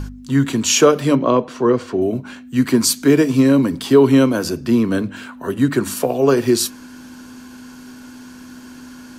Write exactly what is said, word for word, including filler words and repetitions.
You can shut him up for a fool. You can spit at him and kill him as a demon, or you can fall at his